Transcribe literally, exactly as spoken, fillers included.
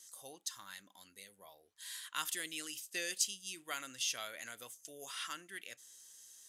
called time on their role. After a nearly thirty-year run on the show and over four hundred episodes,